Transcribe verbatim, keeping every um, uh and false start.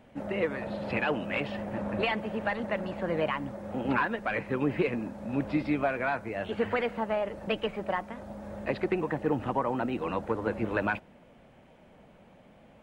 Será un mes. Le anticiparé el permiso de verano. Ah, me parece muy bien. Muchísimas gracias. ¿Y se puede saber de qué se trata? Es que tengo que hacer un favor a un amigo. No puedo decirle más.